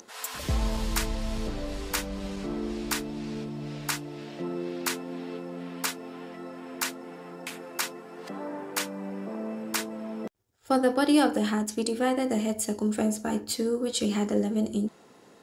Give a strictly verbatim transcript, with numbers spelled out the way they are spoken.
For the body of the hat, we divided the head circumference by two, which we had eleven inches.